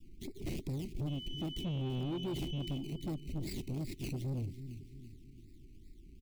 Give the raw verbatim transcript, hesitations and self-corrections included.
Stark hängt etymologisch mit dem Adjektiv stark zusammen.